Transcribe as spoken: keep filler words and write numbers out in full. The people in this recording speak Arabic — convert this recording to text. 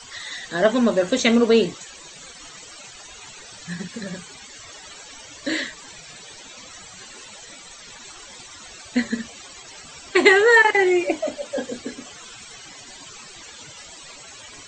اعرفهم ما بيعرفوش يعملوا بيض. يا ماري